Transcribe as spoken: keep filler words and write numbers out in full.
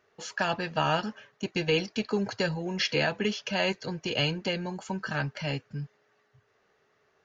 Aufgabe war die Bewältigung der hohen Sterblichkeit und die Eindämmung von Krankheiten.